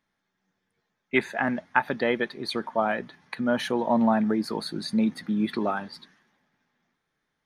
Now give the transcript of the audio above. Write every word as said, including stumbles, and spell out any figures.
If an affidavit is required, commercial online resources need to be utilized.